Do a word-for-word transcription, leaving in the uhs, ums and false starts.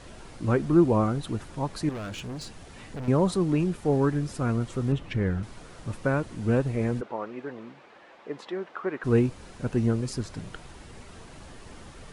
light blue eyes with foxy lashes, and he also leaned forward in silence from his chair, a fat red hand upon either knee, and stared critically at the young assistant.